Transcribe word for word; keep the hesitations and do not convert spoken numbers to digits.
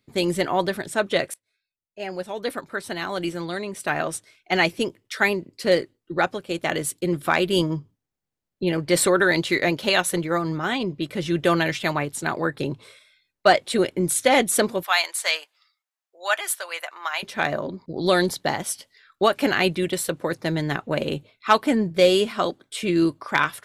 things in all different subjects and with all different personalities and learning styles. And I think trying to replicate that is inviting, you know, disorder into your, and chaos into your own mind because you don't understand why it's not working. But to instead simplify and say, what is the way that my child learns best? What can I do to support them in that way? How can they help to craft